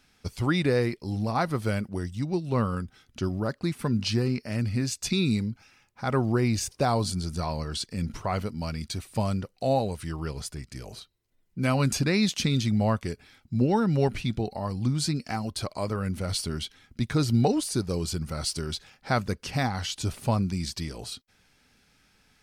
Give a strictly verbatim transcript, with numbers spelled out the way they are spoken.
a three-day live event where you will learn directly from Jay and his team how to raise thousands of dollars in private money to fund all of your real estate deals. Now, in today's changing market, more and more people are losing out to other investors because most of those investors have the cash to fund these deals.